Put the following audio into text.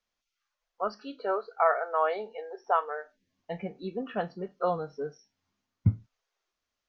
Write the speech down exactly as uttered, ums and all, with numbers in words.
Mosquitoes are annoying in the summer, and can even transmit illnesses.